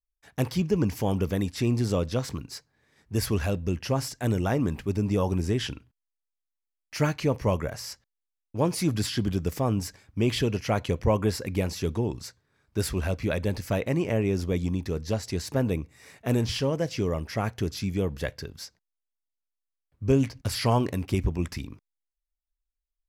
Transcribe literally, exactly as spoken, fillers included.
and keep them informed of any changes or adjustments. This will help build trust and alignment within the organization. Track your progress. Once you've distributed the funds, make sure to track your progress against your goals. This will help you identify any areas where you need to adjust your spending and ensure that you're on track to achieve your objectives. Build a strong and capable team.